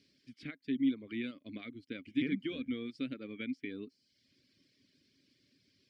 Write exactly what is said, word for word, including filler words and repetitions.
Tak til Emil og Maria og Markus der. Hvis de ikke havde gjort noget, så havde der været vandskade.